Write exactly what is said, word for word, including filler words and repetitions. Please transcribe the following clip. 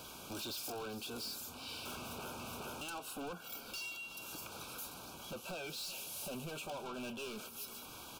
which is four inches. Now for the post, and here's what we're going to do.